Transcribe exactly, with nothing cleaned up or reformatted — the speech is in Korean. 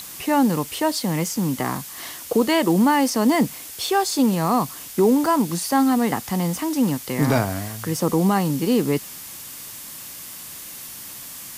표현으로 피어싱을 했습니다. 고대 로마에서는 피어싱이요, 용감 무쌍함을 나타내는 상징이었대요. 네. 그래서 로마인들이 왜